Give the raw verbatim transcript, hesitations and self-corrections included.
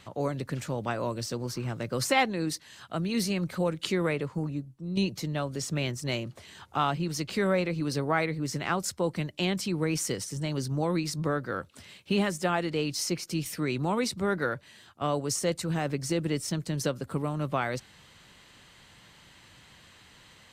or under control by August. So we'll see how that goes. Sad news, a museum curator who you need to know this man's name. Uh, he was a curator. He was a writer. He was an outspoken anti-racist. His name was Maurice Berger. He has died at age sixty-three. Maurice Berger uh, was said to have exhibited symptoms of the coronavirus.